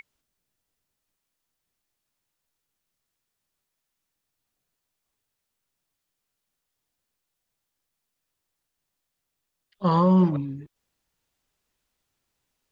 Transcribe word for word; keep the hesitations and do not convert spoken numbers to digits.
اه